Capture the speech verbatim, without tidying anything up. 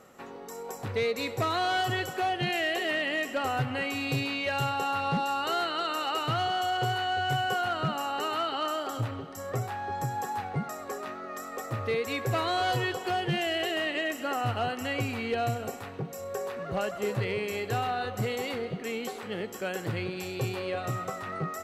तेरी पार करेगा नैया, तेरी पार करेगा नैया, भज ले राधे कृष्ण कन्हैया।